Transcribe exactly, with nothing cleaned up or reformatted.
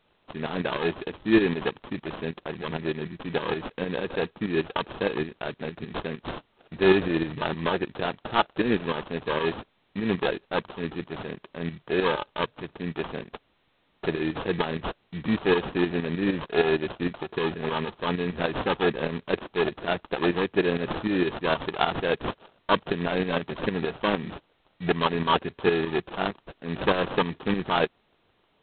to nine dollars. Ethereum ended up two percent at one hundred eighty-two dollars, and S F T is up slightly at nineteen cents. Doge is my market cap top ten is around ten dollars. Unibyte up twenty-two percent, and Data up fifteen percent. Today's headlines: details in the news area this week that says Iran funding has suffered an expert attack that resulted in a serious loss of assets up to ninety-nine percent of their funds. The money market player attacked and saw some twenty-five